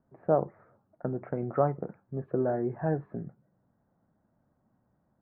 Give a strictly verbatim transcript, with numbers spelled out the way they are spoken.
itself and the train driver, Mister Larry Harrison.